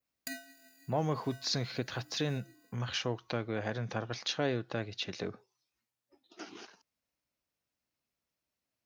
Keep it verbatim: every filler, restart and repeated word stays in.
Номыг үзсэн гэхэд хацрын мах шуугдаагүй харин таргалчихаа юу даа гэж хэлэв.